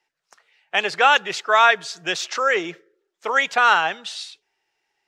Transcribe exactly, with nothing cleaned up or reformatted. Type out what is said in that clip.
And as God describes this tree three times